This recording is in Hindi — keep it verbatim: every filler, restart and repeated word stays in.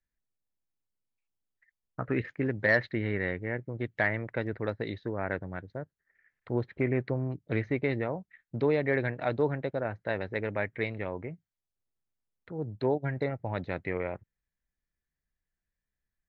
हाँ तो इसके लिए बेस्ट यही रहेगा यार, क्योंकि टाइम का जो थोड़ा सा इशू आ रहा है तुम्हारे साथ, तो उसके लिए तुम ऋषिकेश जाओ। दो या डेढ़ घंटा, दो घंटे का रास्ता है वैसे, अगर बाय ट्रेन जाओगे तो दो घंटे में पहुंच जाते हो यार।